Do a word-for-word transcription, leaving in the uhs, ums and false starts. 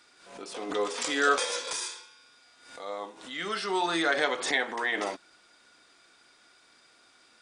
This one goes here. Um, usually I have a tambourine on.